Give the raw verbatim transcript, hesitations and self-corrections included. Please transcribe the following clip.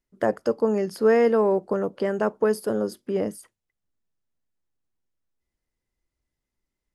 Contacto con el suelo o con lo que anda puesto en los pies.